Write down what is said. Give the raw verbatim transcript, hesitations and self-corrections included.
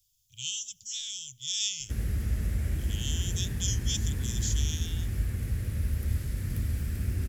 and all the proud, yea, and all that do wickedly shall